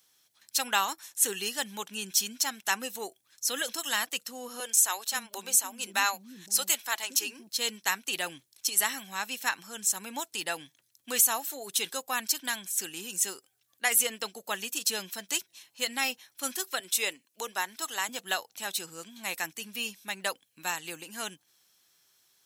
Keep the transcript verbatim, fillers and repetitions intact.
Trong đó, xử lý gần một nghìn chín trăm tám mươi vụ, số lượng thuốc lá tịch thu hơn sáu trăm bốn mươi sáu nghìn bao, số tiền phạt hành chính trên tám tỷ đồng, trị giá hàng hóa vi phạm hơn sáu mươi mốt tỷ đồng, mười sáu vụ chuyển cơ quan chức năng xử lý hình sự. Đại diện Tổng cục Quản lý Thị trường phân tích, hiện nay phương thức vận chuyển, buôn bán thuốc lá nhập lậu theo chiều hướng ngày càng tinh vi, manh động và liều lĩnh hơn.